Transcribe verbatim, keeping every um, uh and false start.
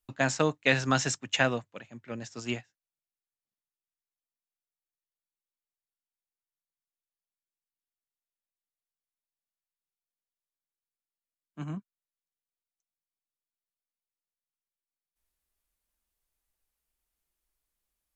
tu caso, ¿qué es más escuchado, por ejemplo, en estos días? Ujú.